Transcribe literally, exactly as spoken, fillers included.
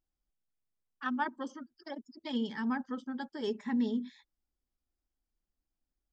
আমার প্রশ্নটা তো এখানেই আমার প্রশ্নটা তো এখানেই